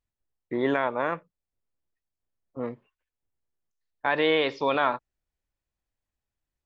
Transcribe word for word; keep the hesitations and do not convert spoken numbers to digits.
पीला ना। हम्म। अरे सोना।